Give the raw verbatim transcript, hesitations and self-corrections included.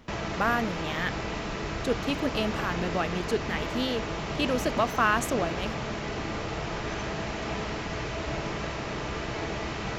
บ้านอย่างเงี้ยจุดที่คุณเอมผ่านบ่อยๆมีจุดไหนที่ที่รู้สึกว่าฟ้าสวยไหม